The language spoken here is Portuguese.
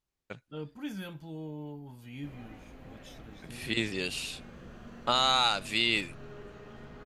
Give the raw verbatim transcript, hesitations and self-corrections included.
Uh, por exemplo, vídeos, outros três D. Vídeos. Ah, vídeo.